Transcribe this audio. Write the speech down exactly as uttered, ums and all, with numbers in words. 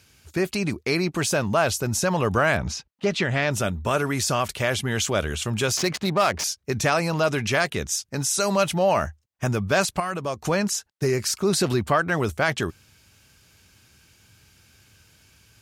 fifty to eighty percent less than similar brands. Get your hands on buttery soft cashmere sweaters from just sixty bucks, Italian leather jackets, and so much more. And the best part about Quince, they exclusively partner with factory